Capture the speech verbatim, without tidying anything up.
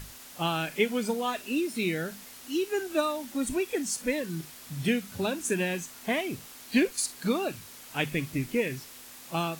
Uh, it was a lot easier, even though, because we can spin Duke Clemson as, hey, Duke's good. I think Duke is. Uh,